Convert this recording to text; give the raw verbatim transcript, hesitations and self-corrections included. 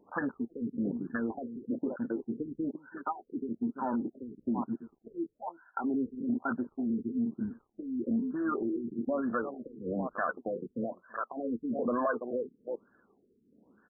看出政府还有他们的不同的政府，然后这个情况的情况就是非常，他们就是他的处理的问题，所以 and there is very very important to work out the whole thing. I don't think what the right way.